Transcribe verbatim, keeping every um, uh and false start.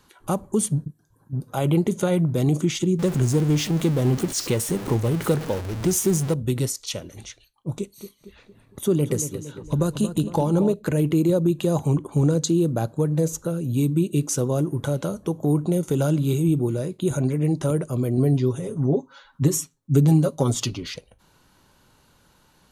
आप उस identified beneficiary तक रिजर्वेशन के बेनिफिट्स कैसे प्रोवाइड कर पाओगे? This is the biggest challenge. Okay, so let us सी। और बाकी इकोनॉमिक क्राइटेरिया भी क्या हो, होना चाहिए बैकवर्डनेस का, ये भी एक सवाल उठा था। तो कोर्ट ने फिलहाल ये भी बोला है कि हंड्रेड एंड थर्ड अमेंडमेंट जो है वो this with in the constitution.